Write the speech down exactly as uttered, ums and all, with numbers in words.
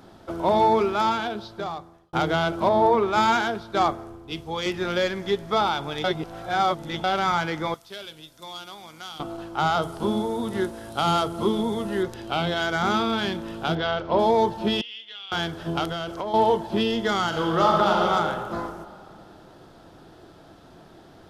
Old livestock, I got old livestock. These poor agents let him get by. When he get out, he got on, they gonna tell him he's going on now. I fooled you, I fooled you. I got iron, I got old pig iron, I got old pig iron. No rock on line.